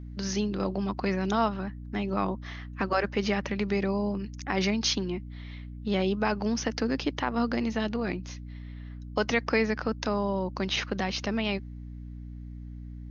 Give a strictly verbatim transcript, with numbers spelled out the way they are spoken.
introduzindo alguma coisa nova, né? Igual agora o pediatra liberou a jantinha. E aí bagunça tudo que estava organizado antes. Outra coisa que eu tô com dificuldade também é